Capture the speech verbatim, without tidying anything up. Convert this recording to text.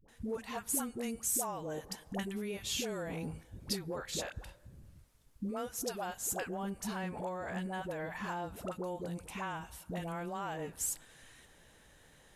would have something solid and reassuring to worship. Most of us at one time or another have a golden calf in our lives.